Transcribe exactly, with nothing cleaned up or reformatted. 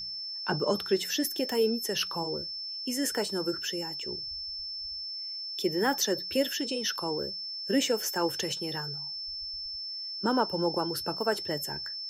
aby odkryć wszystkie tajemnice szkoły i zyskać nowych przyjaciół. Kiedy nadszedł pierwszy dzień szkoły, Rysio wstał wcześnie rano. Mama pomogła mu spakować plecak,